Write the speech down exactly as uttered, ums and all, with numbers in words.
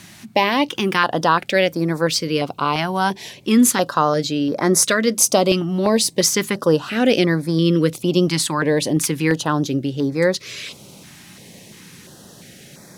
back and got a doctorate at the University of Iowa in psychology and started studying more specifically how to intervene with feeding disorders and severe challenging behaviors.